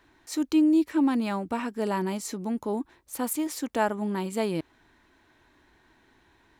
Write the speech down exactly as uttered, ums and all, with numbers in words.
शूटिंनि खामानियाव बाहागो लानाय सुबुंखौ सासे शूटार बुंनाय जायो।